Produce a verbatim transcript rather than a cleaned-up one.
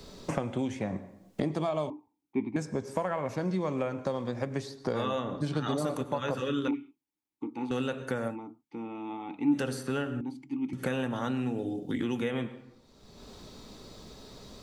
ما فهمتوش يعني. انت بقى لو الناس بتتفرج على الافلام دي ولا انت ما بتحبش اه تشغل انا اصلا دماغك كنت عايز تفكر؟ اقول لك كنت عايز اقول لك آه، ما انترستيلر ناس كتير بتتكلم عنه ويقولوا جامد.